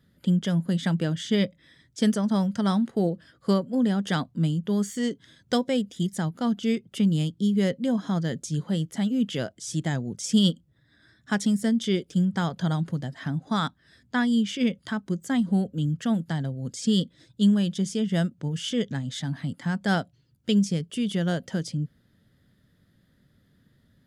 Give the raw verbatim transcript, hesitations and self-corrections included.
听证会上表示，前总统特朗普和幕僚长梅多斯都被提早告知去年一月六号的集会参与者携带武器。哈钦森指听到特朗普的谈话，大意是他不在乎民众带了武器，因为这些人不是来伤害他的，并且拒绝了特勤